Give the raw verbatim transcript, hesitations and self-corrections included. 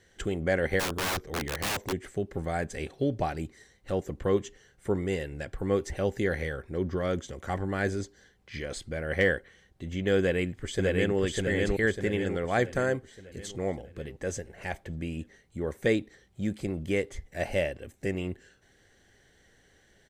between better hair growth or your health, Nutrafol provides a whole body health approach for men that promotes healthier hair. No drugs, no compromises, just better hair. Did you know that eighty percent of men will experience hair thinning in their lifetime? It's normal, but it doesn't have to be your fate. You can get ahead of thinning